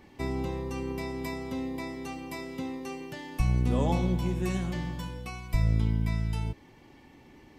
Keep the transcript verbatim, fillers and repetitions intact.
Don't give in.